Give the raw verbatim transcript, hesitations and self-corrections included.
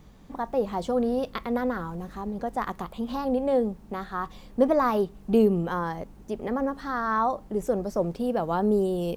ปกติค่ะช่วงนี้หน้าหนาวนะคะมันก็จะอากาศแห้งๆนิดนึงนะคะไม่เป็นไรดื่มจิบน้ำมันมะพร้าวหรือส่วนผสมที่แบบว่ามี